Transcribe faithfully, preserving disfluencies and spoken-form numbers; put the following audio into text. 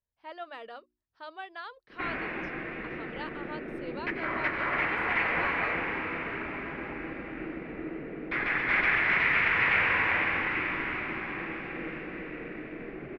Hello madam, हमर नाम खान अछि आ हमरा अहाँक सेवा करबामे प्रसन्नता होयत।